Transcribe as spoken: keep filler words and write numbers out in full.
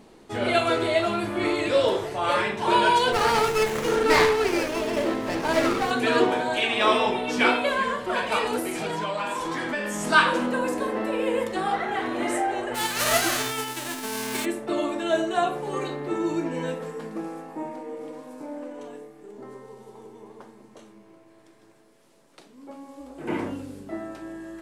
Io Vangelo le figlie. You'll find the little any old junk you back up because you're a stupid slut.